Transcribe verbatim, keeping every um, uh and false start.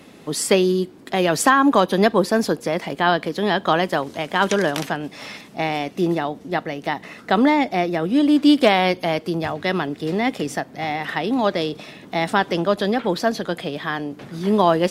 四誒、呃、由三個進一步申述者提交嘅，其中有一個咧就誒、呃、交咗兩份誒、呃、電郵入嚟嘅。咁咧誒由於呢啲嘅誒電郵嘅文件咧，其實誒喺、呃、我哋誒、呃、法定個進一步申述嘅期限以外嘅